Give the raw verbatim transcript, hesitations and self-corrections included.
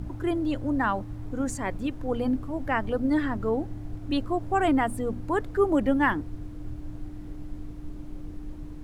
इउक्रेननि उनाव रुसआदि पलेन्डखौ गाग्लोबनो हागौ, बेखौ फरायना जोबोद गोमोदों आं।